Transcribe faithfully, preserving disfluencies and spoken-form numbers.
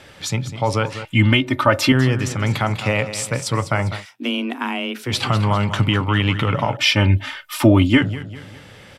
percent deposit, you meet the criteria, there's some income caps, that sort of thing, then a first home loan could be a really good option for you.